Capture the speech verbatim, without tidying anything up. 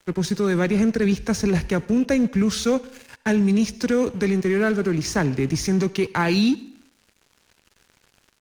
a propósito de varias entrevistas en las que apunta incluso al ministro del Interior, Álvaro Elizalde, diciendo que ahí